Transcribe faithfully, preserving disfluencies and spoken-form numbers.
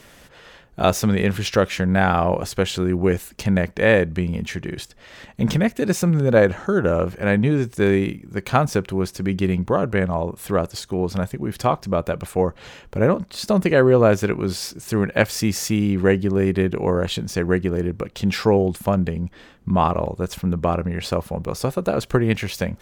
uh, some of the infrastructure now, especially with ConnectEd being introduced. And ConnectEd is something that I had heard of, and I knew that the, the concept was to be getting broadband all throughout the schools, and I think we've talked about that before, but I don't just don't think I realized that it was through an F C C regulated, or I shouldn't say regulated, but controlled funding model that's from the bottom of your cell phone bill. So I thought that was pretty interesting.